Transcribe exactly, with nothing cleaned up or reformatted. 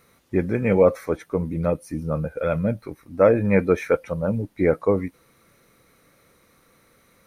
Jedynie łatwość kombinacji znanych elementów daje niedoświadczonemu pijakowi